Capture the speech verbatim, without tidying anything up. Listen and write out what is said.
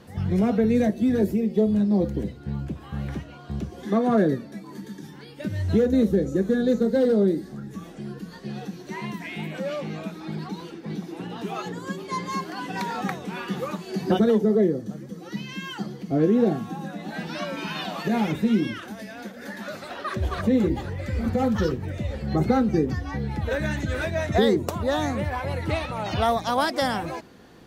Nomás venir aquí y decir yo me anoto. Vamos a ver. ¿Quién dice? ¿Ya tienen listo aquello hoy? ¿Ya está listo aquello? A ver, mira. Ya, sí. Sí, bastante. Bastante. Sí. Bien. Aguanta.